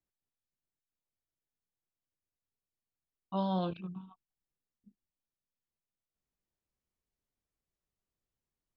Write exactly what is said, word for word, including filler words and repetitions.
Oh, je vois.